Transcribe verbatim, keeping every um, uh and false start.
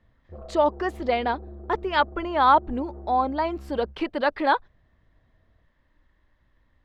ਚੌਕਸ ਰਹਿਣਾ ਅਤੇ ਆਪਣੇ ਆਪ ਨੂੰ ਔਨਲਾਈਨ ਸੁਰੱਖਿਅਤ ਰੱਖਣਾ